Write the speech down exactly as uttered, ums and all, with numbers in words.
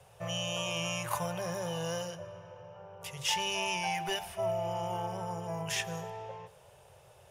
میکنه که چی بفروشم